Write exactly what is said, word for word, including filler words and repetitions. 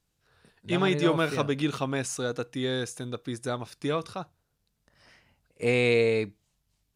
אם הייתי אומר לך בגיל חמש עשרה, אתה תהיה סטנדאפיסט, זה היה מפתיע אותך?